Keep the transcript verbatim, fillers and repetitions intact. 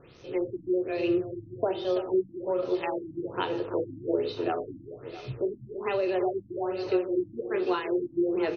and securing special and important part of the course development. However, those wants to in different ways. We have